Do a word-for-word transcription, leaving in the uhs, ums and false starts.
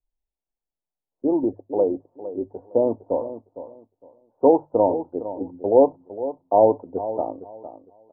Fill this place with a sensor so strong that it blots out the sun.